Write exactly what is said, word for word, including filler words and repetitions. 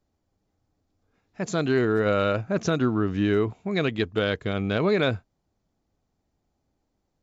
That's under uh, that's under review. We're gonna get back on that. We're gonna